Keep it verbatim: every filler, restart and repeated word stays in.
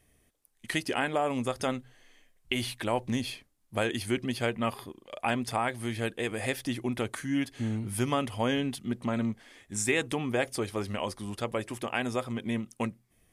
kriege die Einladung und sage dann, ich glaube nicht. Weil ich würde mich halt nach einem Tag, würde ich halt ey, heftig unterkühlt, mhm. wimmernd, heulend mit meinem sehr dummen Werkzeug, was ich mir ausgesucht habe, weil ich durfte eine Sache mitnehmen und